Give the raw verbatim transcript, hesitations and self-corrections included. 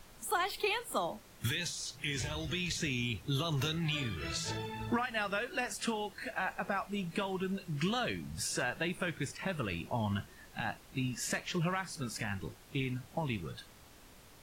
slash cancel. This is L B C London News. Right now, though, let's talk uh, about the Golden Globes. Uh, they focused heavily on uh, the sexual harassment scandal in Hollywood.